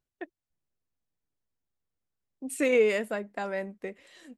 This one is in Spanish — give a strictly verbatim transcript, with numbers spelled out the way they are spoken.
Sí, exactamente.